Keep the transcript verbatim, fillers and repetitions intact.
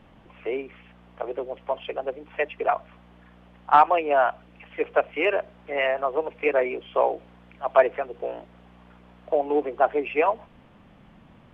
vinte e seis, talvez alguns pontos chegando a vinte e sete graus. Amanhã, sexta-feira, é, nós vamos ter aí o sol aparecendo com, com nuvens na região.